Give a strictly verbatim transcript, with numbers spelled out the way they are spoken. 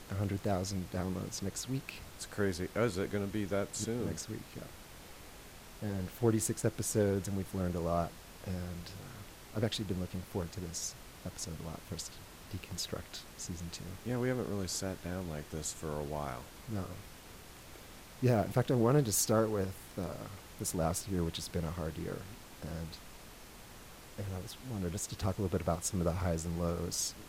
one hundred thousand downloads next week. It's crazy. Oh, is it going to be that soon? Next week, yeah. And forty-six episodes, and we've learned a lot. And uh, I've actually been looking forward to this episode a lot for us to deconstruct season two. Yeah, we haven't really sat down like this for a while. No. Yeah, in fact, I wanted to start with uh, this last year, which has been a hard year. And and I was wanted us to talk a little bit about some of the highs and lows